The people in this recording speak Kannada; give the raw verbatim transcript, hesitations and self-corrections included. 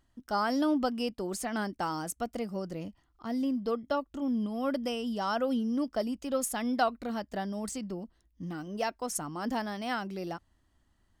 ಕಾಲ್ನೋವ್ ಬಗ್ಗೆ ತೋರ್ಸಣ ಅಂತ ಆಸ್ಪತ್ರೆಗ್ ಹೋದ್ರೆ ಅಲ್ಲಿನ್ ದೊಡ್ಡ್ ಡಾಕ್ಟ್ರು ನೋಡ್ದೇ ಯಾರೋ ಇನ್ನೂ ಕಲೀತಿರೋ ಸಣ್ಣ್ ಡಾಕ್ಟ್ರ ಹತ್ರ ನೋಡ್ಸಿದ್ದು ನಂಗ್ಯಾಕೋ ಸಮಾಧಾನನೇ ಆಗ್ಲಿಲ್ಲ.